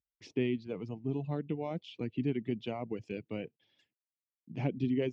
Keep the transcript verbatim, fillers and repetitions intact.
stage that was a little hard to watch, like, he did a good job with it, but how did you guys